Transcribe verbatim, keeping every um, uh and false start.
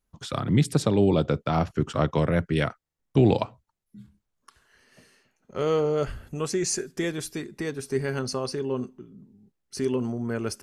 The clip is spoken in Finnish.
maksaa, niin mistä sä luulet, että F yksi aikoo repiä tuloa? Öö, no siis tietysti, tietysti hehän saa silloin, silloin mun mielestä